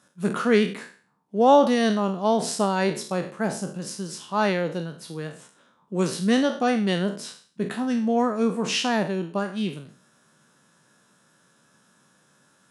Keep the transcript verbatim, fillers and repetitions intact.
The creek, walled in on all sides by precipices higher than its width, was minute by minute becoming more overshadowed by even.